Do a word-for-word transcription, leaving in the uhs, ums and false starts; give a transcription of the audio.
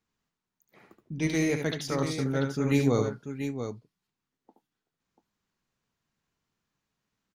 Delay effects are similar to reverb.